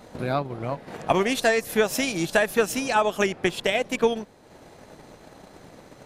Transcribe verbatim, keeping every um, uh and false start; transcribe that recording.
Ja, ja. Aber wie steht es für Sie? Ist das für Sie auch ein bisschen Bestätigung,